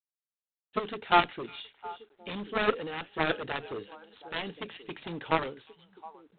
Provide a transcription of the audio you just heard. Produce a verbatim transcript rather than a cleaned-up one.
Filter cartridge, inflow and outflow adapters, span fix fixing collars,